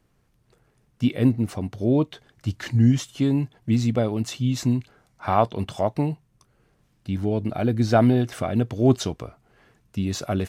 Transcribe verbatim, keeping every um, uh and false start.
Die Enden vom Brot, die Knüstchen, wie sie bei uns hießen, hart und trocken, die wurden alle gesammelt für eine Brotsuppe, die es alle